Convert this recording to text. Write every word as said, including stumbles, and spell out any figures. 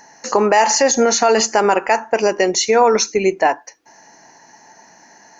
converses no sol estar marcat per la tensió o l'hostilitat.